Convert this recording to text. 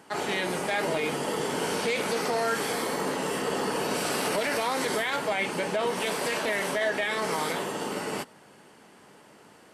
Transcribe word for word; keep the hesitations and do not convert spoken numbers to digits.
In the pedaling, keep the cord, put it on the ground bike, but don't just sit there and bear down on it.